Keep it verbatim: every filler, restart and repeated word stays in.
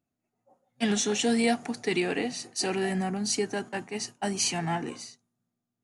En los ocho días posteriores se ordenaron siete ataques adicionales.